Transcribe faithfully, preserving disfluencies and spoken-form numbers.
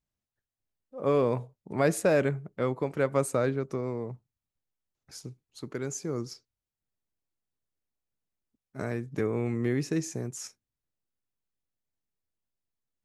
Oh, mas sério, eu comprei a passagem, eu tô su- super ansioso. Aí deu mil e seiscentos.